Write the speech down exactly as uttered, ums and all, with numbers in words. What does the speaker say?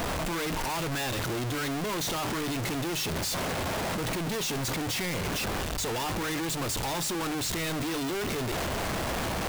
operate automatically during most operating conditions. But conditions can change, so operators must also understand the alert indicator.